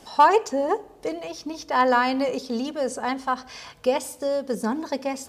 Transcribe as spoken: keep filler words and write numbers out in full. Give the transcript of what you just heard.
Heute bin ich nicht alleine. Ich liebe es einfach, Gäste, besondere Gäste